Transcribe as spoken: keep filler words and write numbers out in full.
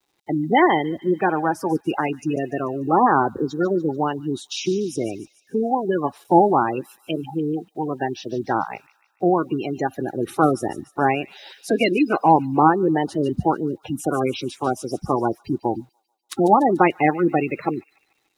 And then you've got to wrestle with the idea that a lab is really the one who's choosing who will live a full life and who will eventually die or be indefinitely frozen, right? So again, these are all monumentally important considerations for us as a pro-life people. I want to invite everybody to come